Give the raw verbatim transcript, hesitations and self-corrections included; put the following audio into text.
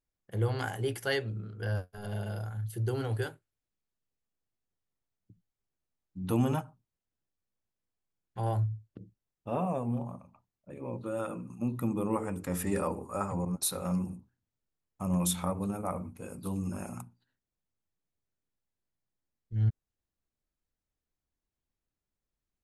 اللي هم ليك طيب آه، في الدومينو وكده. دومنا. اه. اه م... ايوه بقى، ممكن بنروح الكافيه او قهوة مثلا، انا واصحابي نلعب دومنا يعني.